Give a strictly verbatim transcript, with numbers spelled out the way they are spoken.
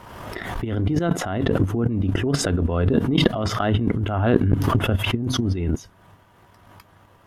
Während dieser Zeit wurden die Klostergebäude nicht ausreichend unterhalten und verfielen zusehends.